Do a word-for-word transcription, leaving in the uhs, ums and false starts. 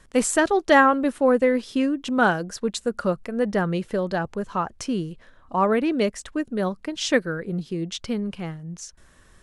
They settled down before their huge mugs, which the cook and the dummy filled up with hot tea, already mixed with milk and sugar in huge tin cans.